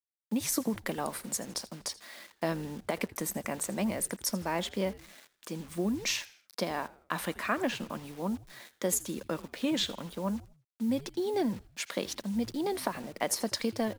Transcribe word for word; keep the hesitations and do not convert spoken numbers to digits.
nicht so gut gelaufen sind. Und ähm, da gibt es eine ganze Menge. Es gibt zum Beispiel den Wunsch der Afrikanischen Union, dass die Europäische Union mit ihnen spricht und mit ihnen verhandelt, als Vertreter